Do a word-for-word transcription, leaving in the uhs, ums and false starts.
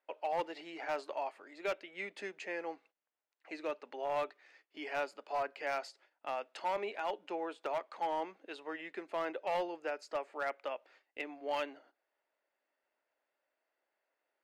all that he has to offer. He's got the YouTube channel. He's got the blog. He has the podcast. Uh, Tommy Outdoors dot com is where you can find all of that stuff wrapped up in one